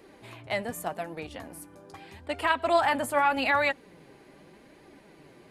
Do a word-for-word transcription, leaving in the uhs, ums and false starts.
in the southern regions. The capital and the surrounding area